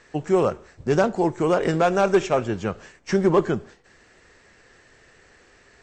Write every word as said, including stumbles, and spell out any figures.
Korkuyorlar. Neden korkuyorlar? E ben nerede şarj edeceğim? Çünkü bakın